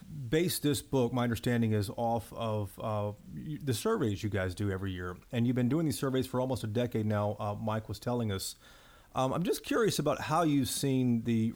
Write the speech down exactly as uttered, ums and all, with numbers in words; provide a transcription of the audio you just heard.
based this book, my understanding is off of uh, the surveys you guys do every year. And you've been doing these surveys for almost a decade now, uh, Mike was telling us. Um, I'm just curious about how you've seen the